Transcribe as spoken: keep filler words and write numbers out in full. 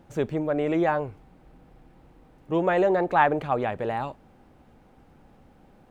สื่อพิมพ์วันนี้หรือยังรู้ไหมเรื่องนั้นกลายเป็นข่าวใหญ่ไปแล้ว